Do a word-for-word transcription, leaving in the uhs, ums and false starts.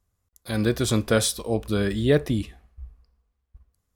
En dit is een test op de Yeti.